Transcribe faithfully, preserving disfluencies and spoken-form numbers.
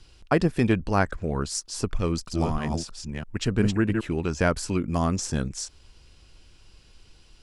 I defended Blackmore's supposed lines, which have been ridiculed as absolute nonsense.